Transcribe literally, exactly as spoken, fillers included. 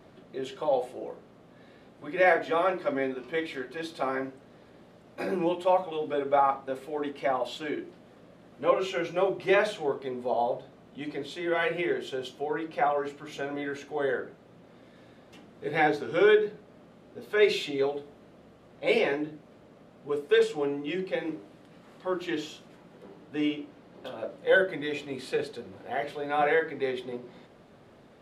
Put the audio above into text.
is called for. We could have John come into the picture at this time, and we'll talk a little bit about the forty cal suit. Notice there's no guesswork involved. You can see right here it says forty calories per centimeter squared. It has the hood, the face shield, and with this one you can purchase the uh, air conditioning system. Actually not air conditioning.